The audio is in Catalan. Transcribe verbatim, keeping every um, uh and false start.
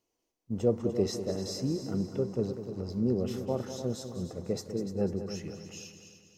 Jo proteste ací amb totes les meues forces contra aquestes deduccions.